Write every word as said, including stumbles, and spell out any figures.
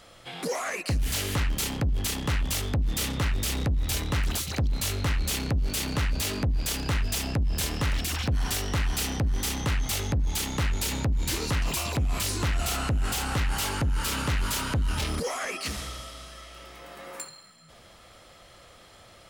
Break!